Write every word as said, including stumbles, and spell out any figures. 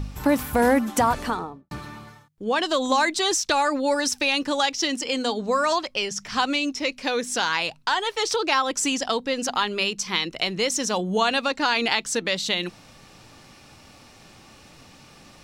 preferred dot com. One of the largest Star Wars fan collections in the world is coming to Kosai. Unofficial Galaxies opens on May tenth, and this is a one-of-a-kind exhibition.